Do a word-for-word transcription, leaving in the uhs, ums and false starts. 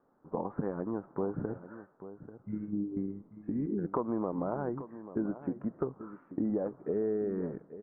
doce años puede ser, y sí, con mi mamá ahí, desde chiquito, y ya eh,